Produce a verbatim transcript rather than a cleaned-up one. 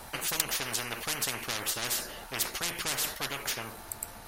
One of the functions in the printing process is pre-press production.